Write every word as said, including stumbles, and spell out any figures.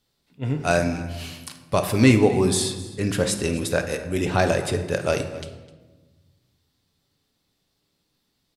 Mm-hmm. Um, but for me, what was interesting was that it really highlighted that, like,